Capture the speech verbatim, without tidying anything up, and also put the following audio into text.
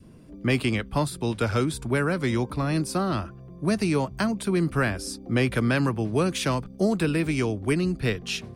making it possible to host wherever your clients are. Whether you're out to impress, make a memorable workshop, or deliver your winning pitch,